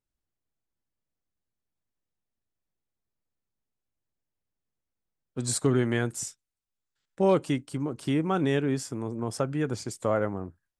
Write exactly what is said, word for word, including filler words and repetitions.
Os descobrimentos. Pô, que, que, ma- que maneiro isso. Não, não sabia dessa história, mano.